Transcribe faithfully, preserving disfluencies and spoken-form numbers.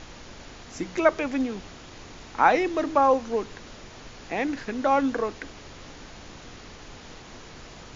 Cyclop Avenue, Iberbourg Road, and Hendon Road.